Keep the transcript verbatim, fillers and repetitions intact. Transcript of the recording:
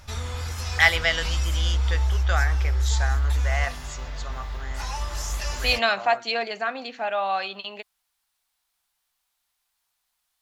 A livello di diritto e tutto anche saranno diversi, insomma, come come Sì, no, infatti io gli esami li farò in ingl